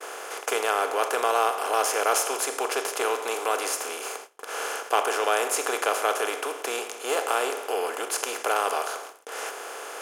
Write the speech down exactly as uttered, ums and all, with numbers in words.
Keňa a Guatemala hlásia rastúci počet tehotných mladistvých. Pápežová encyklika Fratelli Tutti je aj o ľudských právach.